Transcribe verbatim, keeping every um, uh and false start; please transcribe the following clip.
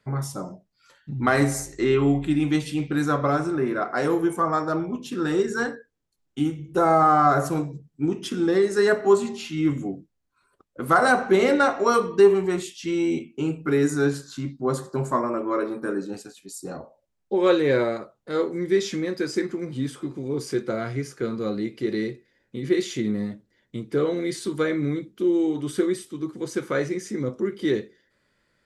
informação. Mas eu queria investir em empresa brasileira. Aí eu ouvi falar da Multilaser e da são Multilaser e a Positivo. Vale a pena ou eu devo investir em empresas tipo as que estão falando agora de inteligência artificial? Olha, é, o investimento é sempre um risco que você está arriscando ali querer investir, né? Então, isso vai muito do seu estudo que você faz em cima. Por quê?